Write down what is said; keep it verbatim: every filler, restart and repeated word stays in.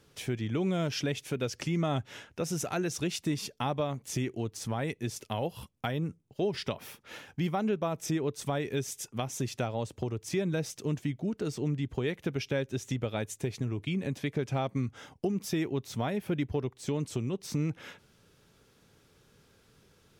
für die Lunge, schlecht für das Klima. Das ist alles richtig, aber C O zwei ist auch ein Rohstoff. Wie wandelbar C O zwei ist, was sich daraus produzieren lässt und wie gut es um die Projekte bestellt ist, die bereits Technologien entwickelt haben, um C O zwei für die Produktion zu nutzen,